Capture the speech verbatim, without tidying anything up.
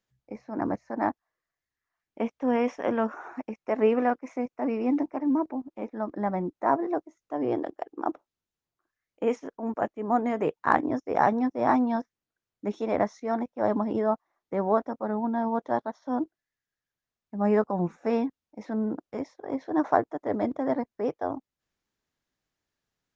Es una persona esto es lo es terrible lo que se está viviendo en Calama, es lo lamentable lo que se está viviendo en Calama. Es un patrimonio de años, de años, de años, de generaciones que hemos ido devotas por una u otra razón, hemos ido con fe. Es un es es una falta tremenda de respeto.